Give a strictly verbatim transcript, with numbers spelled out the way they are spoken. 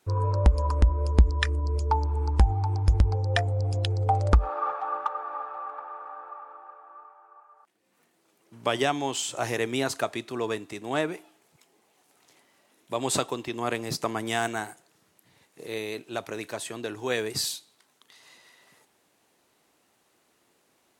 Vayamos a Jeremías capítulo veintinueve. Vamos a continuar en esta mañana eh, la predicación del jueves.